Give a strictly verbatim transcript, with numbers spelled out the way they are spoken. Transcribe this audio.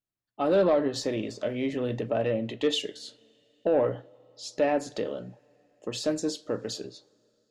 Other larger cities are usually divided into districts, or "stadsdelen", for census purposes.